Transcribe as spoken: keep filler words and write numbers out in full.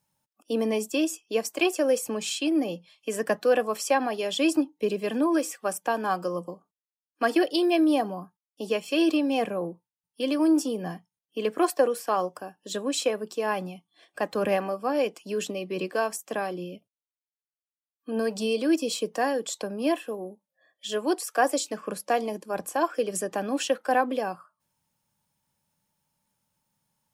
Именно здесь я встретилась с мужчиной, из-за которого вся моя жизнь перевернулась с хвоста на голову. Мое имя Мемо, и я Фейри Мерроу, или Ундина, или просто русалка, живущая в океане, которая омывает южные берега Австралии. Многие люди считают, что Мерроу живут в сказочных хрустальных дворцах или в затонувших кораблях.